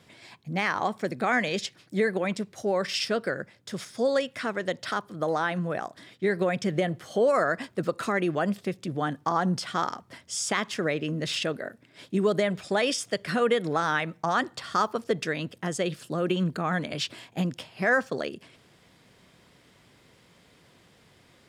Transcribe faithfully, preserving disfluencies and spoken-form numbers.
Now, for the garnish, you're going to pour sugar to fully cover the top of the lime wheel. You're going to then pour the Bacardi one fifty-one on top, saturating the sugar. You will then place the coated lime on top of the drink as a floating garnish and carefully